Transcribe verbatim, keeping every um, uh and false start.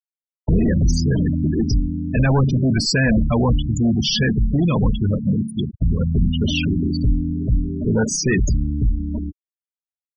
Yes, and I want to do the same. I want to do the shape of food. I want to have my field. I want to just show this. So that's it.